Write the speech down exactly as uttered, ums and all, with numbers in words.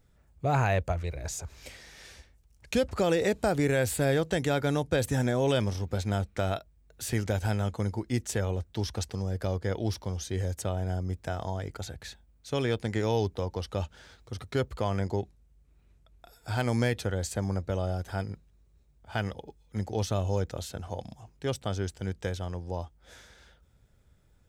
vähän epävireessä. Köpkä oli epävireessä ja jotenkin aika nopeasti hänen olemus rupesi näyttää siltä, että hän alkoi niinku itse olla tuskastunut eikä oikein uskonut siihen, että saa enää mitään aikaiseksi. Se oli jotenkin outoa, koska, koska Köpkä on niinku, hän on majoreissa semmoinen pelaaja, että hän, hän niinku osaa hoitaa sen homman. Jostain syystä nyt ei saanut vaan